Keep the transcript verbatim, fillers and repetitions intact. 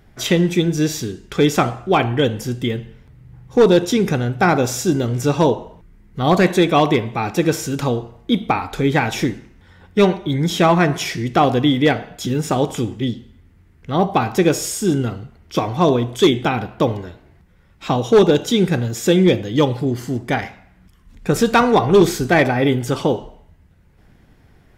千钧之时推上万仞之巅，获得尽可能大的势能之后，然后在最高点把这个石头一把推下去，用营销和渠道的力量减少阻力，然后把这个势能转化为最大的动能，好获得尽可能深远的用户覆盖。可是当网络时代来临之后，